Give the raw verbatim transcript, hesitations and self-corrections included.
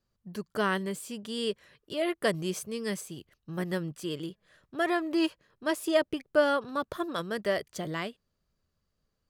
ꯗꯨꯀꯥꯟ ꯑꯁꯤꯒꯤ air conditioning ꯑꯁꯤ ꯃꯅꯝ ꯆꯦꯜꯂꯤ ꯃꯔꯝꯗꯤ ꯃꯁꯤ ꯑꯄꯤꯛꯄ ꯃꯐꯝ ꯑꯃꯗ ꯆꯂꯥꯏ꯫